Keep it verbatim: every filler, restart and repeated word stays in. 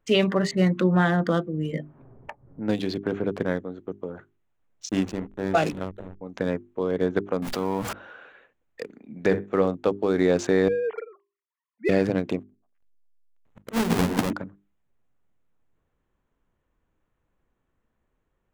cien por ciento humano toda tu vida? No, yo sí prefiero tener algún superpoder. Sí, siempre he ¿Cuál? soñado como con tener poderes. De pronto, eh, de pronto podría ser viajes en el tiempo. Sería muy bacano.